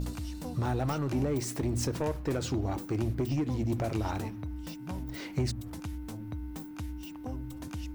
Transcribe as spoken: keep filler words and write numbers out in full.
ma la mano di lei strinse forte la sua per impedirgli di parlare. E